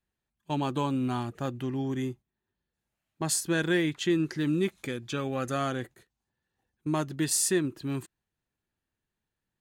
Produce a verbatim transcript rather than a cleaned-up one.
O Madonna tad-duluri, ma stmerrejtx int li mnikked ġewwa darek, ma tbissimt minn